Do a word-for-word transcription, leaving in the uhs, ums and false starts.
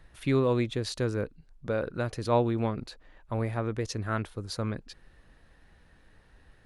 Fuel only just does it, but that is all we want, and we have a bit in hand for the summit.